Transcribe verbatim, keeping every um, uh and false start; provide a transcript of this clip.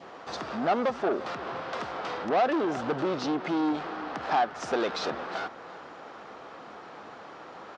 Number four. What is the B G P path selection?